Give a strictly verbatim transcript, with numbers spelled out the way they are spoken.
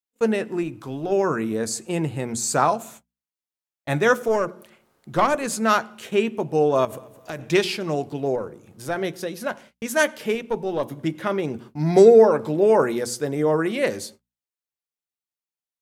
infinitely glorious in himself, and therefore God is not capable of additional glory. Does that make sense? He's not, he's not capable of becoming more glorious than he already is.